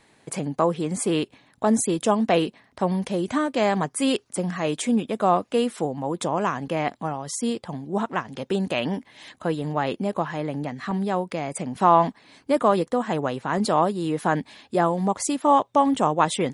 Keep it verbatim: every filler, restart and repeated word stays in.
情報顯示，軍事裝備同其他嘅物資正係穿越一個幾乎冇阻攔嘅俄羅斯同烏克蘭嘅邊境。佢認為呢一個係令人堪憂嘅情況，呢一個亦都係違反咗二月份由莫斯科幫助斡旋